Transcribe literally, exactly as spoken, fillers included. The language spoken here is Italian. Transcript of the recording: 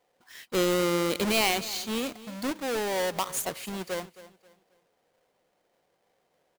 e, e ne esci, dopo basta, è finito.